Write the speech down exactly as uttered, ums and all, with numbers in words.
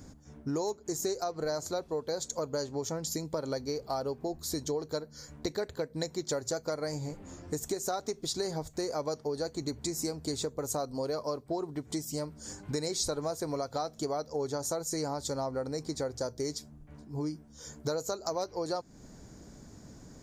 लोग इसे अब रेसलर प्रोटेस्ट और ब्रजभूषण सिंह पर लगे आरोपों से जोड़कर टिकट कटने की चर्चा कर रहे हैं। इसके साथ ही पिछले हफ्ते अवध ओझा की डिप्टी सीएम केशव प्रसाद मौर्य और पूर्व डिप्टी सीएम दिनेश शर्मा से मुलाकात के बाद ओझा सर से यहां चुनाव लड़ने की चर्चा तेज हुई। दरअसल अवध ओझा